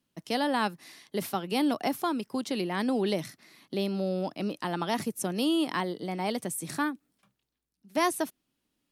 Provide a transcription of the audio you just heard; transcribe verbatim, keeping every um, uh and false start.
להקל עליו, לפרגן לו איפה המיקוד שלי, לאן הוא הולך, לאם הוא על המראה החיצוני, על לנהל את השיחה, והשפה